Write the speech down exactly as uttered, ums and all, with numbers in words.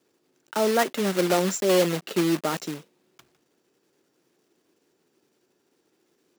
I would like to have a long stay in Kiribati.